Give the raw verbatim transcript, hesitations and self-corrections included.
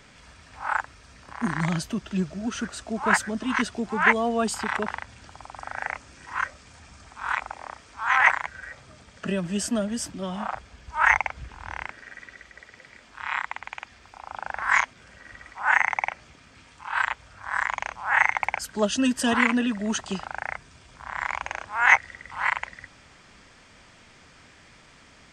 У нас тут лягушек сколько. Смотрите, сколько головастиков. Прям весна-весна. Сплошные царевны лягушки.